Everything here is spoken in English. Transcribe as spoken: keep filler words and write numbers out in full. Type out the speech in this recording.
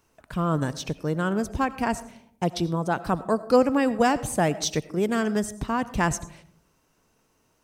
That's Strictly Anonymous Podcast at gmail dot com, or go to my website, strictly anonymous podcast